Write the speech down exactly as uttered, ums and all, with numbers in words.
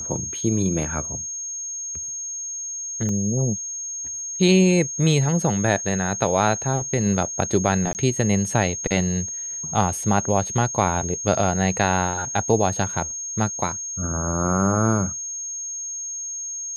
ผมพี่มีไหมครับผมอืมพี่มีทั้งสองแบบเลยนะแต่ว่าถ้าเป็นแบบปัจจุบันนะพี่จะเน้นใส่เป็นอ่าสมาร์ทวอทช์มากกว่าหรือเอ่อนาฬิกา Apple Watch อะครับมากกว่าอ่า